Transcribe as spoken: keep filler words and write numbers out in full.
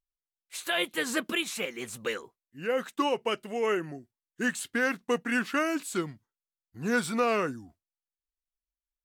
Что это за пришелец был? Я кто, по-твоему? Эксперт по пришельцам? Не знаю.